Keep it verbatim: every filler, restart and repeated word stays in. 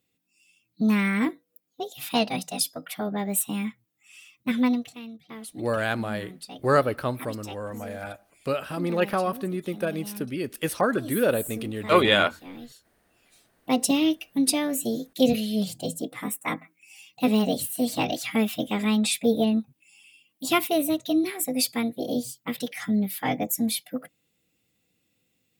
Na, wie gefällt euch der Spooktober bisher? Nach meinem kleinen Plausch mit Where am Katharina I? und Where have I Jacob come habe ich from and Jack where am I besucht at? But I mean, und like, dabei how often do you Josie think that needs to kennengelernt. be? It's it's hard to Die do that, I ist think, in your super Oh, daily yeah. life. niedlich. Bei Jack und Josie geht richtig die Post ab. Da werde ich sicherlich häufiger reinspiegeln. Ich hoffe, ihr seid genauso gespannt wie ich auf die kommende Folge zum Spuk